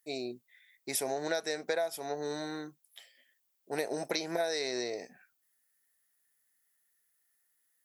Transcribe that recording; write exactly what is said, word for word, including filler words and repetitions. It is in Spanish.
y, y somos una témpera, somos un, un, un prisma de, de,